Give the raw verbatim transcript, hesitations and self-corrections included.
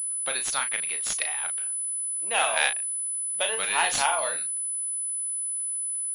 But it's not going to get stabbed. No, that. but it's but high it powered.